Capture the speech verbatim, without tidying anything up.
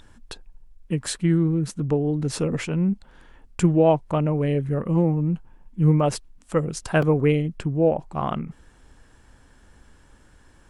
excuse the bold assertion, to walk on a way of your own, you must first have a way to walk on.